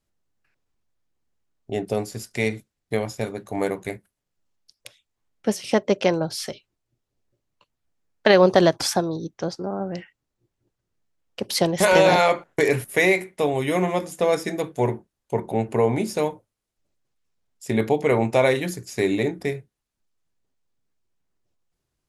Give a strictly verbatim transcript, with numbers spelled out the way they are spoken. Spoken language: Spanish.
Y entonces, ¿qué, qué va a ser de comer o qué? Pues fíjate que no sé. Pregúntale a tus amiguitos, ¿no? A ver qué opciones te dan. Ah, perfecto. Yo nomás lo estaba haciendo por, por compromiso. Si le puedo preguntar a ellos, excelente.